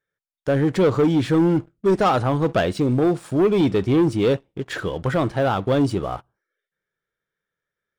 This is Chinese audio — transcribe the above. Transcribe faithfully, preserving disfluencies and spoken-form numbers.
但是这和一生为大唐和百姓谋福利的狄仁杰也扯不上太大关系吧。